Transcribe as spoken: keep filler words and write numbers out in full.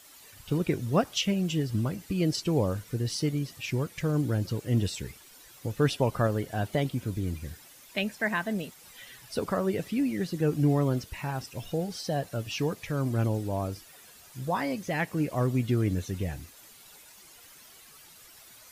to look at what changes might be in store for the city's short-term rental industry. Well, first of all, Carly, uh, thank you for being here. Thanks for having me. So, Carly, a few years ago, New Orleans passed a whole set of short-term rental laws. Why exactly are we doing this again?